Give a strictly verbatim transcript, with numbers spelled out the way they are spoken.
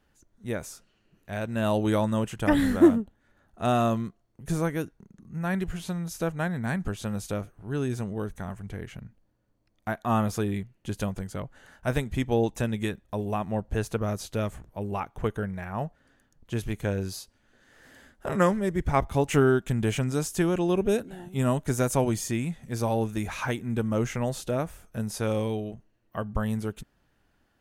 Yes. Add an L. We all know what you're talking about. Um, because like a ninety percent of stuff, ninety-nine percent of stuff really isn't worth confrontation. I honestly just don't think so. I think people tend to get a lot more pissed about stuff a lot quicker now just because, I don't know, maybe pop culture conditions us to it a little bit, you know, because that's all we see is all of the heightened emotional stuff. And so our brains are...